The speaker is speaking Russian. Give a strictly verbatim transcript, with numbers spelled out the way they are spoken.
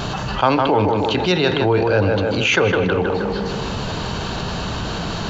Антон, теперь я твой Энд, еще один друг.